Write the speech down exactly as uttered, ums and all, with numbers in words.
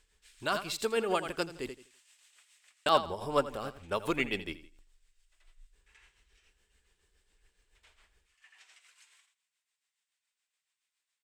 నాకిష్టమైన వంటకం తెచ్చి నా మొహమంతా నవ్వు నిండింది.